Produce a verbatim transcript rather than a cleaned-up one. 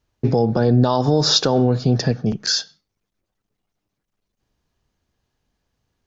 by novel stoneworking techniques.